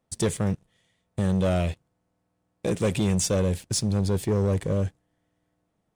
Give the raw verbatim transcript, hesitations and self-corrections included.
it's different. And uh, like Ian said, I, sometimes I feel like a